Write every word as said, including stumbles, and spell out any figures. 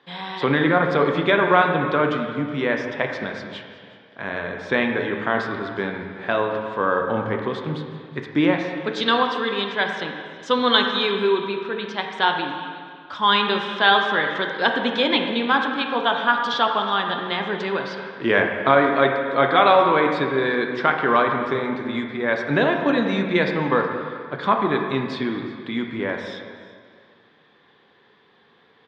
So nearly got it. So if you get a random dodgy U P S text message uh, saying that your parcel has been held for unpaid customs, it's B S. But you know what's really interesting? Someone like you who would be pretty tech savvy kind of fell for it for at the beginning. Can you imagine people that had to shop online that never do it? Yeah, I, I, I got all the way to the track your item thing, to the U P S, and then I put in the U P S number, I copied it into the U P S